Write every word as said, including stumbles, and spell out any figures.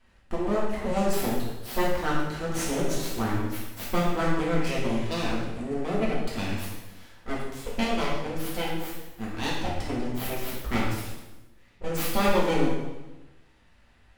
The work closely can come to assist one that one energy they have in the negative tense of beta instincts or active tendencies suppressed, instead of in